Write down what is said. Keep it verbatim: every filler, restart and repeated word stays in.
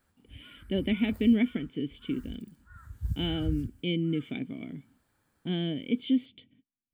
though there have been references to them um, in New five R. Uh, it's just